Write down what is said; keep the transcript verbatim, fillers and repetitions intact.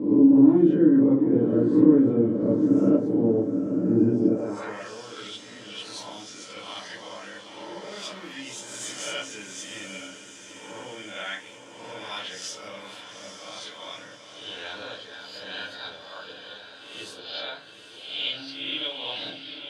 Well, I'm sure what uh, stories of, of successful resistance. Responses to hockey water. What are some of these successes in rolling back the logics of, of Hockey Water? Yeah, that, yeah, that's kind of hard to use the back. And, you know, well,